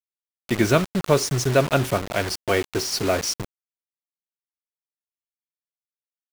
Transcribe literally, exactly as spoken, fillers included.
Die gesamten Kosten sind am Anfang eines Projektes zu leisten.